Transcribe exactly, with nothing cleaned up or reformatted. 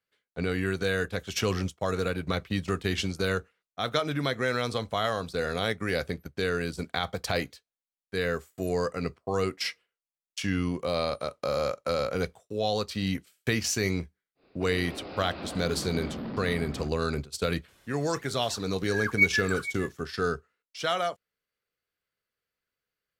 I know you're there. Texas Children's part of it. I did my peds rotations there. I've gotten to do my grand rounds on firearms there, and I agree. I think that there is an appetite there for an approach to uh, uh, uh, an equality-facing way to practice medicine and to train and to learn and to study. Your work is awesome, and there'll be a link in the show notes to it for sure. Shout out